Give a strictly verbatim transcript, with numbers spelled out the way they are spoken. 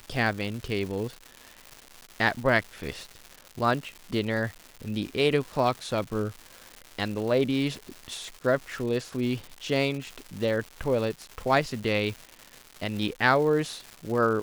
cabin tables at breakfast, lunch, dinner, and the eight o'clock supper, and the ladies scrupulously changed their toilets twice a day, and the hours were